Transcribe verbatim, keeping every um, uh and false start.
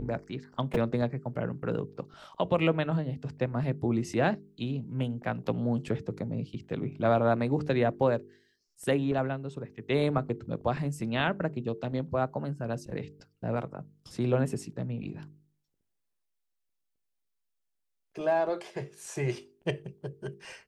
invertir, aunque no tenga que comprar un producto, o por lo menos en estos temas de publicidad. Y me encantó mucho esto que me dijiste, Luis. La verdad me gustaría poder seguir hablando sobre este tema, que tú me puedas enseñar para que yo también pueda comenzar a hacer esto. La verdad, sí lo necesito en mi vida. Claro que sí.